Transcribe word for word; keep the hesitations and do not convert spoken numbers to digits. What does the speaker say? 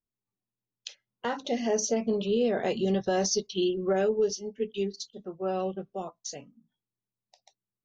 After her second year at university, Rowe was introduced to the world of boxing.